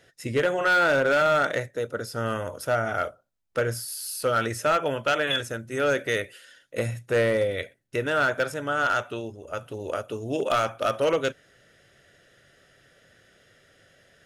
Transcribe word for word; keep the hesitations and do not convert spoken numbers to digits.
Si quieres una de verdad, este, persona, o sea, personalizada como tal en el sentido de que, este, tienden a adaptarse más a tu, a tu, a tus gu- a, a todo lo que